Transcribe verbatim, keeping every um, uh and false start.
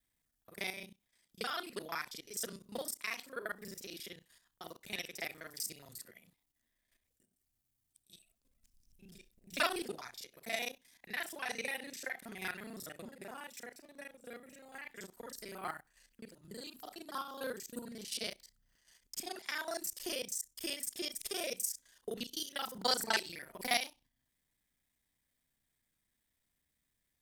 Okay? Y'all need to watch it. It's the most accurate representation of a panic attack I've ever seen on screen. Y'all need to watch it, okay? And that's why they got a new Shrek coming out, and everyone's like, oh my god, Shrek's coming back with the original actors. Of course they are. You have a million fucking dollars doing this shit. Tim Allen's kids, kids, kids, kids will be eating off of Buzz Lightyear, okay?